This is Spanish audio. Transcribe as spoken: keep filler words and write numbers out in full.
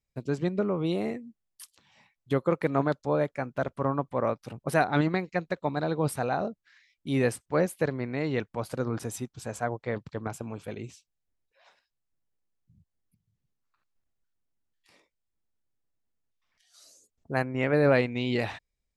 Entonces, viéndolo bien, yo creo que no me puedo decantar por uno o por otro. O sea, a mí me encanta comer algo salado y después terminé y el postre dulcecito, o sea, es algo que, que me hace muy feliz. La nieve de vainilla.